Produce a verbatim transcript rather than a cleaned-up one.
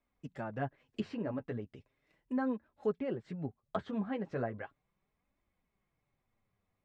ꯏꯀꯥꯗ ꯏꯁꯤꯡ ꯑꯃꯠꯇ ꯂꯩꯇꯦ꯫ ꯅꯪ ꯍꯣꯇꯦꯜ ꯑꯁꯤꯕꯨ ꯑꯁꯨꯝ ꯍꯥꯏꯅ ꯆꯂꯥꯏꯕ꯭ꯔꯥ?